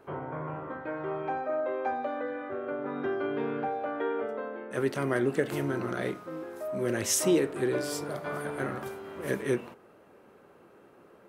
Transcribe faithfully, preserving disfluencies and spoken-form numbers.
Every time I look at him and when I, when I see it, it is, uh, I don't know, it, it